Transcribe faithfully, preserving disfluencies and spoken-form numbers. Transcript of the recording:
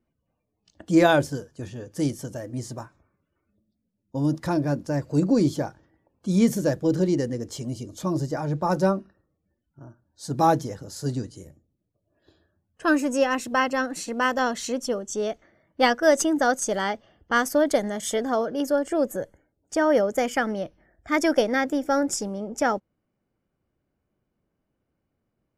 第二次就是这一次在密斯巴。我们看看，再回顾一下第一次在伯特利的那个情形，创世纪二十八章啊十八节和十九节。创世纪二十八章十八到十九节，雅各清早起来，把所整的石头立作柱子，浇油在上面，他就给那地方起名叫